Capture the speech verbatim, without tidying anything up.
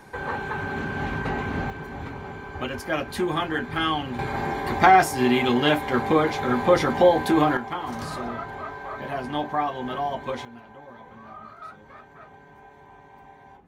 But it's got a two hundred pound capacity to lift or push or push or pull two hundred pounds, so it has no problem at all pushing that door up and down.